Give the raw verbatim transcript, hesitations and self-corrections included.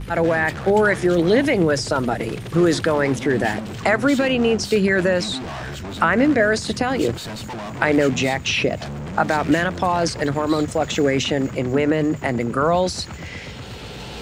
out of whack, or if you're living with somebody who is going through that. Everybody needs to hear this. I'm embarrassed to tell you, I know jack shit about menopause and hormone fluctuation in women and in girls.